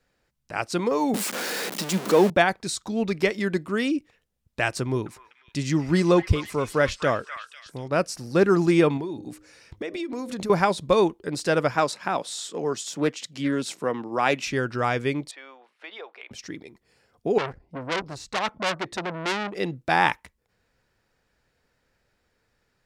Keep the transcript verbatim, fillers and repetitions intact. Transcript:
That's a move. Did you go back to school to get your degree? That's a move. Did you relocate for a fresh start? Well, that's literally a move. Maybe you moved into a houseboat instead of a house house, or switched gears from rideshare driving to video game streaming. Or you rode the stock market to the moon and back.